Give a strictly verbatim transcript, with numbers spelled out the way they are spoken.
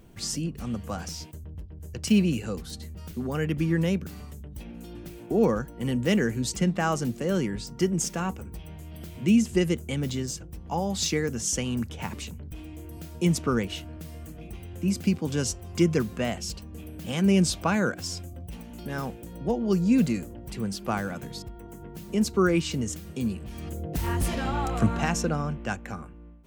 or seat on the bus, a T V host who wanted to be your neighbor, or an inventor whose ten thousand failures didn't stop him. These vivid images all share the same caption: inspiration. These people just did their best, and they inspire us. Now, what will you do to inspire others? Inspiration is in you. From pass it on dot com.